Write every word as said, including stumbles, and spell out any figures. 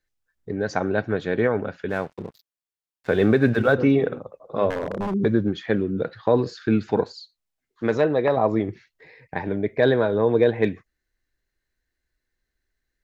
الناس عاملاها في مشاريع ومقفلاها وخلاص. فالإمبيدد دلوقتي، اه الإمبيدد مش حلو دلوقتي خالص في الفرص. ما زال مجال عظيم. احنا بنتكلم على ان هو مجال حلو.